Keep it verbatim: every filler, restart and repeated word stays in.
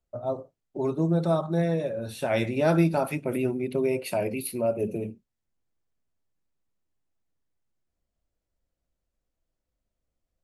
अब उर्दू में तो आपने शायरियाँ भी काफी पढ़ी होंगी, तो एक शायरी सुना देते।